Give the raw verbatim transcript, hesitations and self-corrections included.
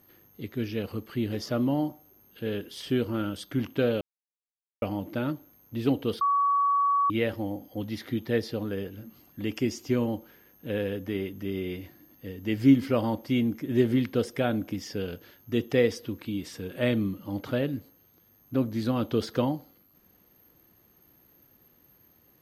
et que j'ai repris récemment euh, sur un sculpteur florentin, disons Tosca. Hier, on, on discutait sur les, les questions euh, des, des, des villes florentines, des villes toscanes qui se détestent ou qui se aiment entre elles. Donc, disons un Toscan.